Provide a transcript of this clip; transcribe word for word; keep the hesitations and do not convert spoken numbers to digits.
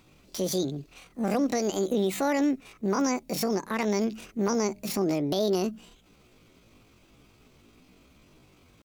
te zien. Rompen in uniform, mannen zonder armen, mannen zonder benen.